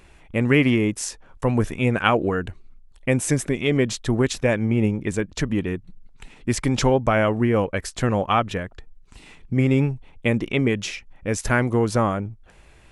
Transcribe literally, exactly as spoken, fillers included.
and radiates from within outward, and since the image to which that meaning is attributed is controlled by a real external object, meaning and image, as time goes on,